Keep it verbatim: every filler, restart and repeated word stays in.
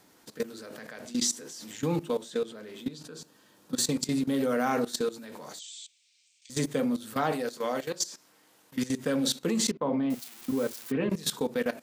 pelos atacadistas junto aos seus varejistas, no sentido de melhorar os seus negócios. Visitamos várias lojas, visitamos principalmente duas grandes cooperativas